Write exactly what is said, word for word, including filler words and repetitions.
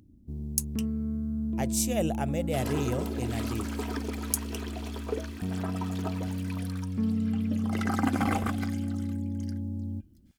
Achiel amede ariyo en adek.